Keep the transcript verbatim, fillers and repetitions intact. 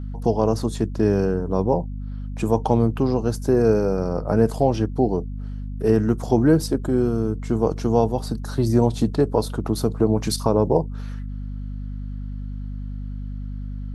rapport à la société euh, là-bas, tu vas quand même toujours rester euh, un étranger pour eux. Et le problème, c'est que tu vas, tu vas avoir cette crise d'identité parce que tout simplement, tu seras là-bas.